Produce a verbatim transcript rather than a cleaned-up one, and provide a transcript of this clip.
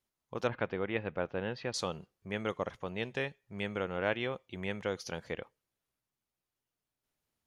Otras categorías de pertenencia son: miembro correspondiente, miembro honorario y miembro extranjero.